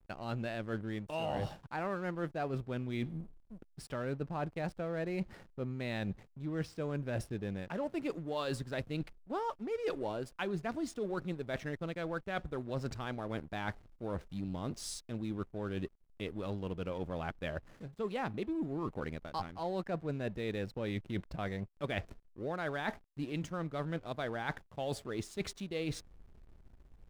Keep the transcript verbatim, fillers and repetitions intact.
on the Evergreen story. Oh. I don't remember if that was when we started the podcast already, but man, you were so invested in it. I don't think it was, because I think, well, maybe it was. I was definitely still working at the veterinary clinic I worked at, but there was a time where I went back for a few months and we recorded it, a little bit of overlap there. So yeah, maybe we were recording at that time. I'll, I'll look up when that date is while you keep talking. Okay. War in Iraq. The interim government of Iraq calls for a sixty-day